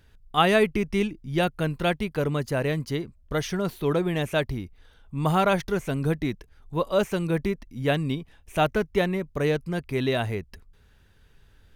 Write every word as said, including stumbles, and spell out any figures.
आयआयटीतील या कंत्राटी कर्मचाऱ्यांचे प्रश्न सोडविण्यासाठी महाराष्ट्र संघटित व असंघटित यांनी सातत्याने प्रयत्न केले आहेत.